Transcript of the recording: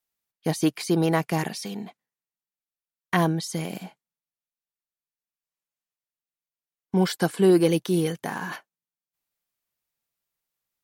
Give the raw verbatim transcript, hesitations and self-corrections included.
Ja siksi minä kärsin. M C. Musta flyygeli kiiltää.